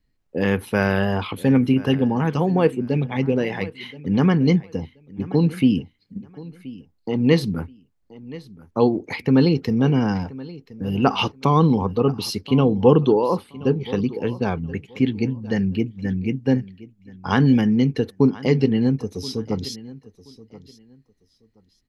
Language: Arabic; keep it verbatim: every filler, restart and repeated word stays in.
آه، فحرفيا لما تيجي تهاجم واحد هو واقف قدامك عادي ولا اي حاجه. انما ان انت يكون في النسبه او احتماليه ان انا آه، لا هطعن وهتضرب بالسكينه وبرضه اقف، ده بيخليك اشجع بكتير جدا جدا جدا عن ما ان انت تكون قادر ان انت تتصدى للسكينه.